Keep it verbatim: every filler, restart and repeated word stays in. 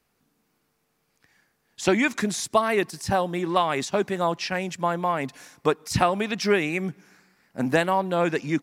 So you've conspired to tell me lies, hoping I'll change my mind. But tell me the dream, and then I'll know that you